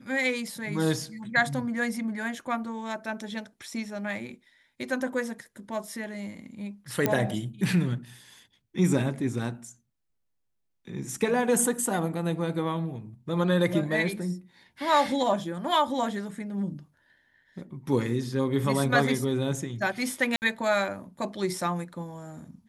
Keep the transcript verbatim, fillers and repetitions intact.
É isso, é isso. Mas, Eles gastam milhões e milhões quando há tanta gente que precisa, não é? E, e tanta coisa que, que pode ser em, em- que se feita pode aqui, investir. não é? Exato, exato. Se calhar é que sabem quando é que vai acabar o mundo. Da maneira que É isso. investem, Não há o relógio, não há o relógio do fim do mundo. pois, já ouvi falar Isso, em mas qualquer isso, coisa assim. exato, isso tem a ver com a, com a poluição e com a,